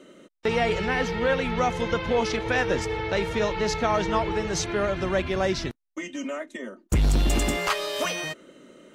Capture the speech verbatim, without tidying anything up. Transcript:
V eight, and that has really ruffled the Porsche feathers. They feel this car is not within the spirit of the regulation. We do not care.